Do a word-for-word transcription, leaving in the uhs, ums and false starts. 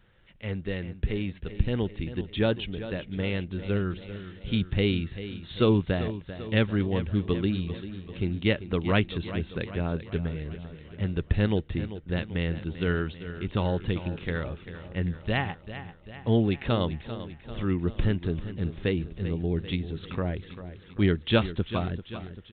and then pays the penalty, the judgment that man deserves, he pays, so that everyone who believes can get the righteousness that God demands. And the penalty that man deserves, it's all taken care of. And that only comes through repentance and faith in the Lord Jesus Christ. We are justified